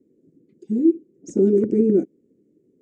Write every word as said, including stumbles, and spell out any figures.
Okay, so let me bring you up.